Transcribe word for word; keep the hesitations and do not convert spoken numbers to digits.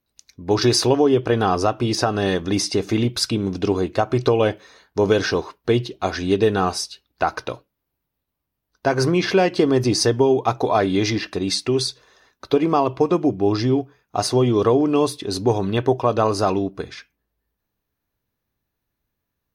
Božie slovo je pre nás zapísané v liste Filipským v druhej kapitole vo veršoch päť až jedenásť takto. Tak zmýšľajte medzi sebou ako aj Ježiš Kristus, ktorý mal podobu Božiu a svoju rovnosť s Bohom nepokladal za lúpež.